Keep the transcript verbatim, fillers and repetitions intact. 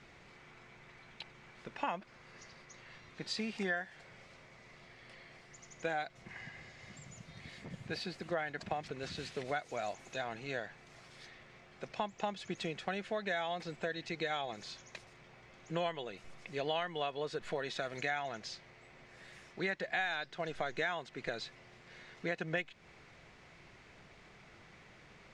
the pump, you can see here that this is the grinder pump and this is the wet well down here. The pump pumps between twenty-four gallons and thirty-two gallons. Normally, the alarm level is at forty-seven gallons. We had to add twenty-five gallons because we had to make